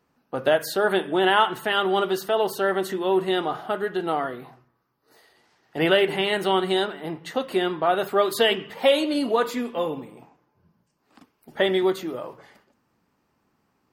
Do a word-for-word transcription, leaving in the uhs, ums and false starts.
But that servant went out and found one of his fellow servants who owed him a hundred denarii. And he laid hands on him and took him by the throat, saying, pay me what you owe me. Pay me what you owe.